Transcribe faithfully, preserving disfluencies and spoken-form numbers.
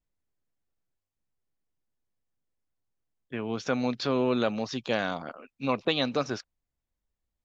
¿Te gusta mucho la música norteña entonces?